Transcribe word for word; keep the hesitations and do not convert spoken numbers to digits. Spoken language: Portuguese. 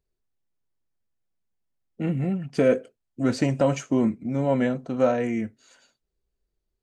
Uhum. Você você então, tipo, no momento vai